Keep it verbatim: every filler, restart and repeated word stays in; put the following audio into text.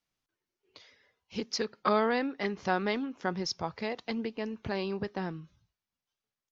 He took Urim and Thummim from his pocket and began playing with them.